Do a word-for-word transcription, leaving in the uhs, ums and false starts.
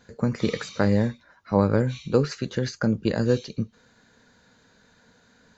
frequently expire; however, those features can be added into